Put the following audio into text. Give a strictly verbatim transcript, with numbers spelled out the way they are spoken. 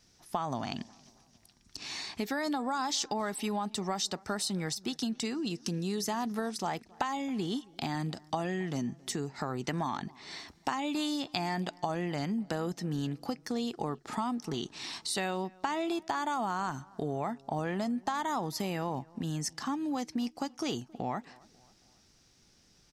following. If you're in a rush or if you want to rush the person you're speaking to, you can use adverbs like 빨리 and 얼른 to hurry them on. 빨리 and 얼른 both mean quickly or promptly. So 빨리 따라와 or 얼른 따라오세요 means come with me quickly or